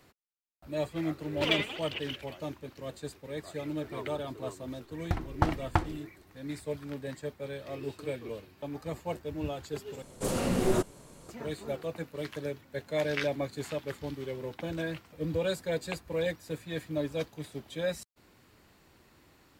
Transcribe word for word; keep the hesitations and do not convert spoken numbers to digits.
Ne aflăm într-un moment foarte important pentru acest proiect și anume predarea amplasamentului, urmând a fi emis ordinul de începere al lucrărilor. Am lucrat foarte mult la acest proiect. proiect și la toate proiectele pe care le-am accesat pe fonduri europene. Îmi doresc ca acest proiect să fie finalizat cu succes.